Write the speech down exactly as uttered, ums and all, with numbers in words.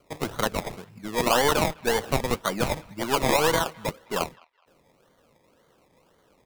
el fracaso. Llegó la hora de dejar de fallar. Llegó la hora de actuar.